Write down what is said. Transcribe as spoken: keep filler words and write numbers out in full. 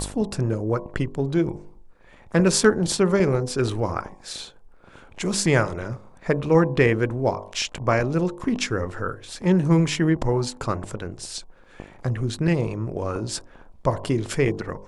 It's useful to know what people do, and a certain surveillance is wise. Josiana had Lord David watched by a little creature of hers, in whom she reposed confidence, and whose name was Barkilphedro.